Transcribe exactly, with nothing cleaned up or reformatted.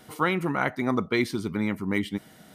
refrain from acting on the basis of any information